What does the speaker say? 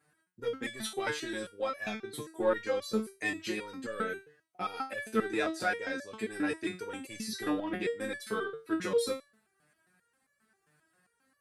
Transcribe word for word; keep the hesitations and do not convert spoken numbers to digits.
the biggest question is what happens with Corey Joseph and Jalen Duren uh, if they're the outside guys looking in. I think Dwayne Casey's going to want to get minutes for, for Joseph.